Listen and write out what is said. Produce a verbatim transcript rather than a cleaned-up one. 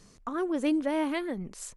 I was in their hands.